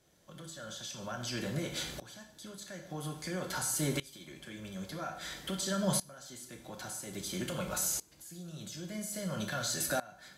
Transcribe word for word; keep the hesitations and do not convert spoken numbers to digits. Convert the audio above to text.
どちらの車種も満充電でごひゃくキロ近い航続距離を達成できているという意味においては、どちらも素晴らしいスペックを達成できていると思います。次に充電性能に関してですが、